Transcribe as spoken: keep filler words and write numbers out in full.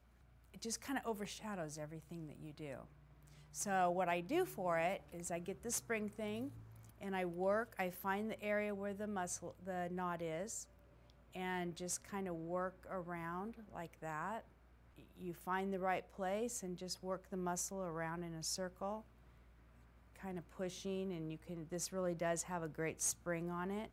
it just kind of overshadows everything that you do. So what I do for it is I get the spring thing and I work, I find the area where the muscle, the knot is, and just kind of work around like that. You find the right place and just work the muscle around in a circle, kind of pushing, and you can, this really does have a great spring on it.